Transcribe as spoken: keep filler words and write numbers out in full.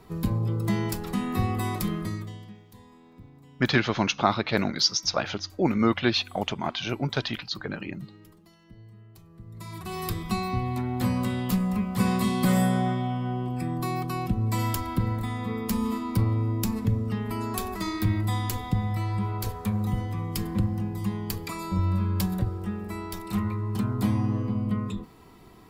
Mithilfe von Spracherkennung ist es zweifelsohne möglich, automatische Untertitel zu generieren.